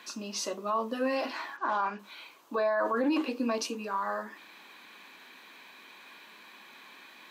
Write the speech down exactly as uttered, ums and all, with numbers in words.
Denise Sidwell do it, um, where we're gonna be picking my T B R